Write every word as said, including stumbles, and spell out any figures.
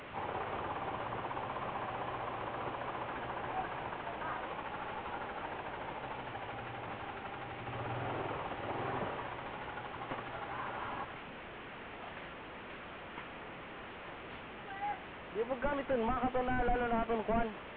Di pag gamitin, makakatala lalo na itong kwan.